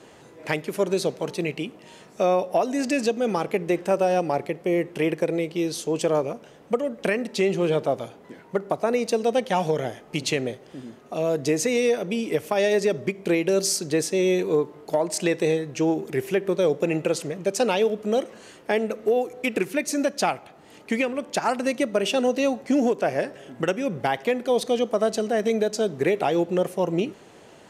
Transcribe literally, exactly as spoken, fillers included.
Thank you for this opportunity. All this days जब मैं market देखता था या मार्केट पे ट्रेड करने की सोच रहा था, बट वो ट्रेंड चेंज हो जाता था, बट पता नहीं चलता था क्या हो रहा है पीछे में। uh, जैसे ये अभी एफ आई आईज या बिग ट्रेडर्स जैसे कॉल्स uh, लेते हैं जो रिफ्लेक्ट होता है ओपन इंटरेस्ट में, that's an eye opener and वो it reflects in the chart. क्योंकि हम लोग चार्ट देख के परेशान होते हैं वो क्यों होता है, बट अभी वो बैक एंड का उसका जो पता चलता है, I think that's a great eye opener for me.